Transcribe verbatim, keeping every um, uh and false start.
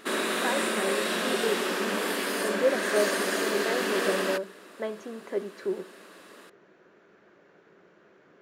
Five-star P A T and date of birth is twenty-ninth November nineteen thirty-two.